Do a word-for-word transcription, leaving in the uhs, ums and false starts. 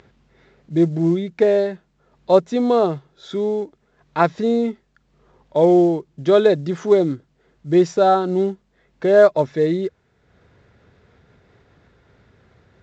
Bebuike otima su afi ojole difuem besanu ke ofeyi